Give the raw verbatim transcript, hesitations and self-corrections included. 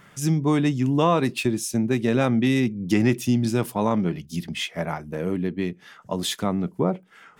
Bizim böyle yıllar içerisinde gelen bir genetiğimize falan böyle girmiş herhalde. Öyle bir alışkanlık var.